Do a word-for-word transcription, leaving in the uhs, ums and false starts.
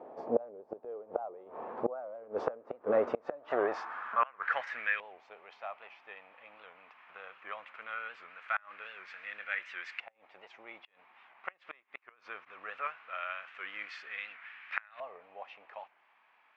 known as the Derwent Valley, where in the seventeenth and eighteenth centuries, a lot of the cotton mills that were established in England, the, the entrepreneurs and the founders and the innovators came to this region, principally because of the river uh, for use in power and washing cotton.